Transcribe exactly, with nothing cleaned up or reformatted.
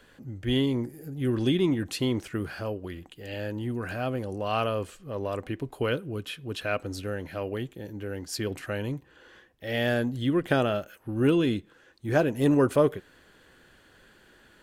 being, you were leading your team through Hell Week, and you were having a lot of, a lot of people quit, which, which happens during Hell Week and during SEAL training. And you were kind of really, you had an inward focus.